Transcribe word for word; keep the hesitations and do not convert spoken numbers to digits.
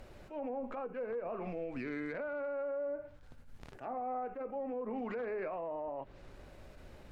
Pour mon cadet, allons mon vieux, t'as de bon me rouler, ah.